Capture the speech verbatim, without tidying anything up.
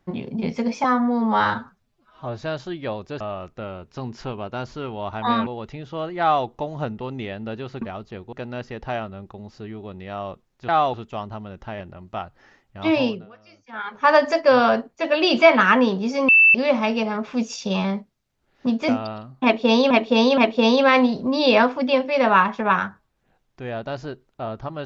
有有这个项目吗？好像是有这呃的政策吧，但是我还没有嗯，我听说要供很多年的，就是了解过跟那些太阳能公司，如果你要就要是装他们的太阳能板，然后对，呢，我就讲他的这个这个利在哪里？就是你一个月还给他们付钱，你这呃，还便宜还便宜还便宜吗？你你也要付电费的吧，是吧？对啊，但是呃他们